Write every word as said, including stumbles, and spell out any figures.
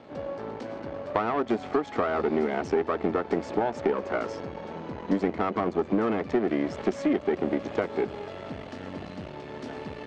Biologists first try out a new assay by conducting small-scale tests, using compounds with known activities to see if they can be detected.